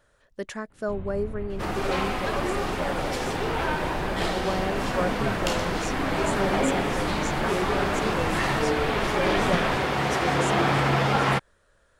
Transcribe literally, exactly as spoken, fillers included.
The track fell wavering into the green hills and valleys. Away, broken bones, sudden saplings, and roots and leaves, flowing down as with a sun.